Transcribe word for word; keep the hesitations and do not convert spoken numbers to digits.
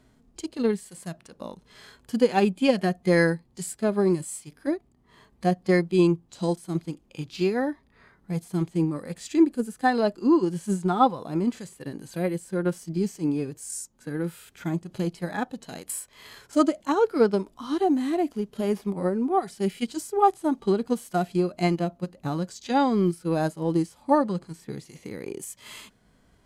particularly susceptible to the idea that they're discovering a secret, that they're being told something edgier, right, something more extreme, because it's kind of like, ooh, this is novel. I'm interested in this, right? It's sort of seducing you. It's sort of trying to play to your appetites. So the algorithm automatically plays more and more. So if you just watch some political stuff, you end up with Alex Jones, who has all these horrible conspiracy theories.